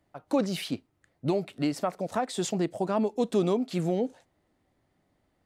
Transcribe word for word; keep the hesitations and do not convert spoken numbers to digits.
à codifier. Donc les smart contracts, ce sont des programmes autonomes qui vont